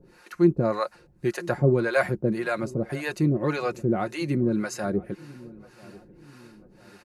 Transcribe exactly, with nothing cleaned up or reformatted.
وينتر لتتحول لاحقا إلى مسرحية عرضت في العديد من المسارح.